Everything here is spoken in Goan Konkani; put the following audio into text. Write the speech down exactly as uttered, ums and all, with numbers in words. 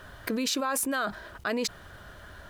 विश्वास ना आनी